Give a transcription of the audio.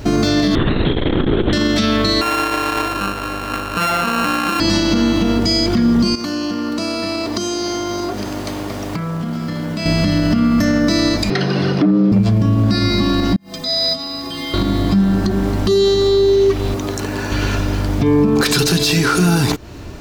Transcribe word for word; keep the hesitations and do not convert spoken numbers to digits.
Кто-то тихо